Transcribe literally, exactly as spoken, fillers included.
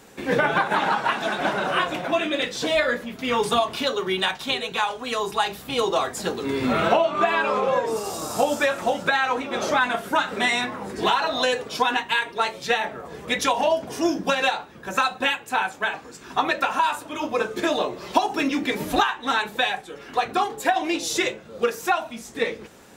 I can put him in a chair if he feels all killery. Now cannon got wheels like field artillery. Mm. Whole battle, whole, bit, whole battle he been trying to front, man. Lot of lip, trying to act like Jagger. Get your whole crew wet up, cause I baptize rappers. I'm at the hospital with a pillow, hoping you can flatline faster. Like don't tell me shit with a selfie stick.